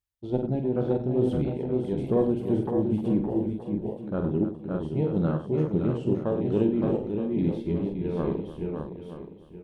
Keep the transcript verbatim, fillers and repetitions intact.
Загнали рогатого змея, где осталось только убить его, как вдруг с неба на опушку леса упал гравелек, и веселье прервалось.